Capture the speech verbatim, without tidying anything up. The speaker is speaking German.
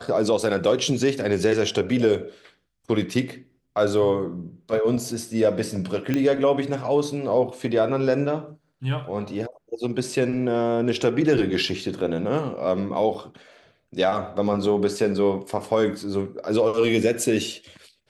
also aus einer deutschen Sicht, eine sehr, sehr stabile Politik. Also bei uns ist die ja ein bisschen bröckeliger, glaube ich, nach außen, auch für die anderen Länder. Ja. Und ihr habt so ein bisschen äh, eine stabilere Geschichte drin, ne? Ähm, auch, ja, wenn man so ein bisschen so verfolgt, so, also eure Gesetze, ich